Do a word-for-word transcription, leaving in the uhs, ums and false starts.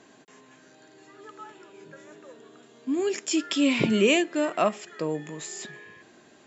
мультики лего автобус